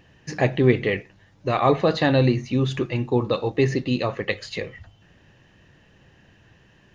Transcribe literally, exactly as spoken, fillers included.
Once activated, the alpha channel is used to encode the opacity of a texture.